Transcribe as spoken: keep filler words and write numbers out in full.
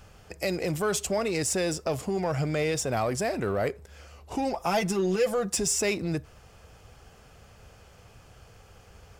And in verse twenty, it says, of whom are Hymenaeus and Alexander, right? Whom I delivered to Satan. The